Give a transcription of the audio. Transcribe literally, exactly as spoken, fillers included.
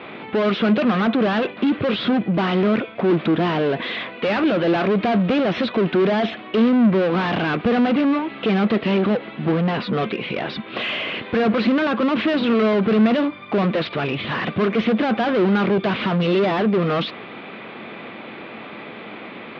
por su entorno natural y por su valor cultural. Te hablo de la ruta de las esculturas en Bogarra, pero me temo que no te traigo buenas noticias. Pero por si no la conoces, lo primero, contextualizar, porque se trata de una ruta familiar de unos